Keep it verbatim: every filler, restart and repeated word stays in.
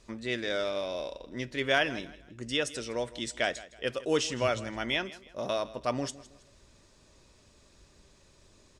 деле нетривиальный, где стажировки искать. Это очень важный момент, потому что